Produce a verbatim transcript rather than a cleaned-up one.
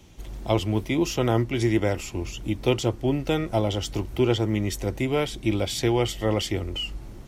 Els motius són amplis i diversos, i tots apunten a les estructures administratives i les seues relacions.